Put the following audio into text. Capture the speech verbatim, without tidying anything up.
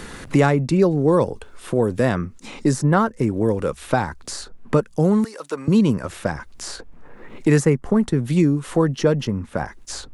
The ideal world, for them, is not a world of facts, but only of the meaning of facts. It is a point of view for judging facts.